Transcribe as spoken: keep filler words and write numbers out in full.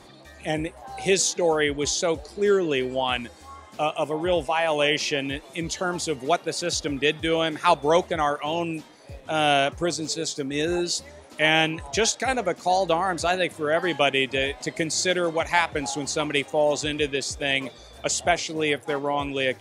And his story was so clearly one uh, of a real violation in terms of what the system did to him, how broken our own uh, prison system is, and just kind of a call to arms, I think, for everybody to, to consider what happens when somebody falls into this thing, especially if they're wrongly accused.